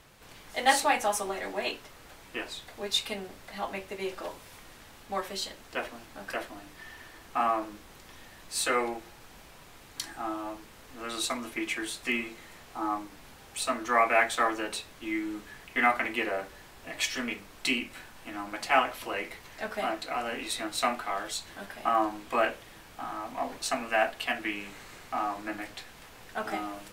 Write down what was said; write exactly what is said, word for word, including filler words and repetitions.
And that's why it's also lighter weight. Yes. Which can help make the vehicle more efficient. Definitely, okay. definitely. Um, so um, those are some of the features. The um, some drawbacks are that you you're not going to get a extremely deep, you know, metallic flake. Okay. Uh, uh, that you see on some cars. Okay. Um, but um, some of that can be uh, mimicked. Okay. Um,